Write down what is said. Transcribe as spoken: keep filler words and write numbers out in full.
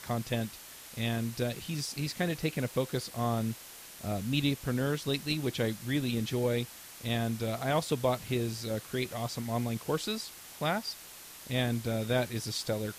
content, and uh, he's he's kind of taken a focus on uh, mediapreneurs lately, which I really enjoy. And uh, I also bought his uh, Create Awesome Online Courses class, and uh, that is a stellar